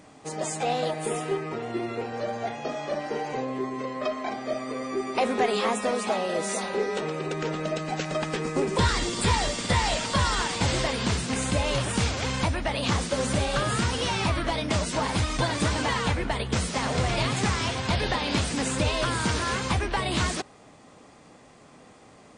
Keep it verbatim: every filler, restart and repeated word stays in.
Mistakes. Everybody has those days. One, two, three, four. Everybody makes mistakes. Everybody has those days. Oh, yeah. Everybody knows what, what I'm talking about. Everybody gets that way. That's right. Everybody makes mistakes. Uh-huh. Everybody has